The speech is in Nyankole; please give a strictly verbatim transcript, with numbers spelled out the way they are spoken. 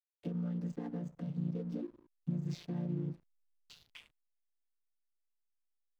Emondi zaaba zitahiire gye nizisharurwa.